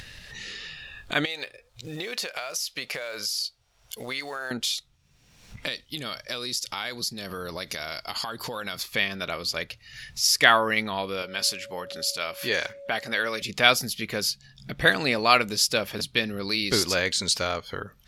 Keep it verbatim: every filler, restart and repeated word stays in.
I mean, new to us because we weren't, you know, at least I was never like a, a hardcore enough fan that I was like scouring all the message boards and stuff. Yeah. Back in the early two thousands, because apparently a lot of this stuff has been released. Bootlegs and stuff. Or